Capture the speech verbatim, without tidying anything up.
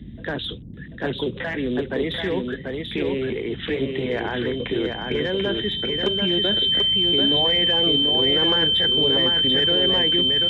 caso. Al contrario, me pareció, me pareció que frente a lo que eran las expectativas, que no eran no una marcha como la del primero de mayo,